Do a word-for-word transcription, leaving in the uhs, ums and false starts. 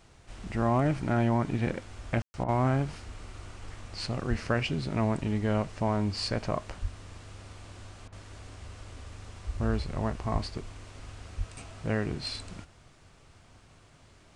drive. Now you want you to F five so it refreshes, and I want you to go find setup. Where is it? I went past it. There it is.